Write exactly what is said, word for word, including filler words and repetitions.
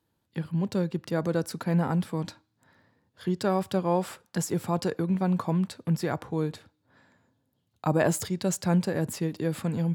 Ihre Mutter gibt ihr aber dazu keine Antwort. Rita hofft darauf, dass ihr Vater irgendwann kommt und sie abholt. Aber erst Ritas Tante erzählt ihr von ihrem